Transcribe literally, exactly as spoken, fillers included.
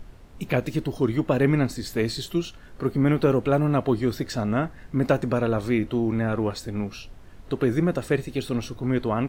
Οι κάτοικοι του χωριού παρέμειναν στις θέσεις τους, προκειμένου το αεροπλάνο να απογειωθεί ξανά μετά την παραλαβή του νεαρού ασθενούς. Το παιδί μεταφέρθηκε στο νοσοκομείο του Ankara